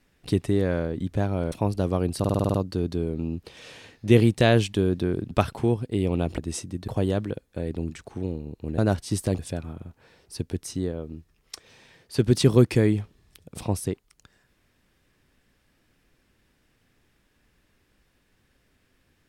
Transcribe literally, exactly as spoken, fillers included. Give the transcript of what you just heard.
qui était euh, hyper euh, France d'avoir une sorte de, de, d'héritage de, de, de parcours, et on a décidé de incroyable. Et donc, du coup, on, on a un artiste à faire euh, ce, petit, euh, ce petit recueil français.